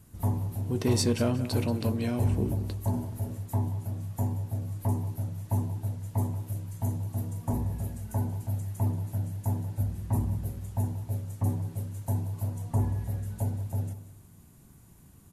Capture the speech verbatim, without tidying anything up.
hoe deze ruimte rondom jou voelt.